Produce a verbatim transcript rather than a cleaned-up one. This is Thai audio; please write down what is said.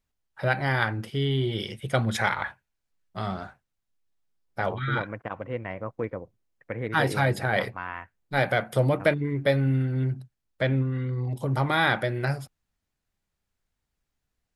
พนักงานที่ที่กัมพูชาอ่าแต่ว่า อ๋อคือแบบมันจากประเทศไหนก็คุยกับประเทศที่ใช่ตัวเองใช่ใช่กลับมาได้แบบสมมติเป็นครับเป็นเป็นคนพม่าเป็นนัก